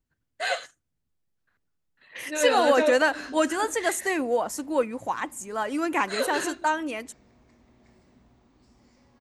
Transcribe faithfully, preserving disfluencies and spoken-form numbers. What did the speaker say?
这个就有的就我觉得，我觉得这个是对我是过于滑稽了，因为感觉像是当年